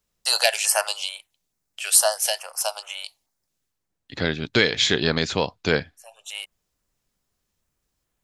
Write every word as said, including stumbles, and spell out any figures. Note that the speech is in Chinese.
这个概率是三分之一，就三三成三分之一，一开始就对，是也没错，对。三分之一。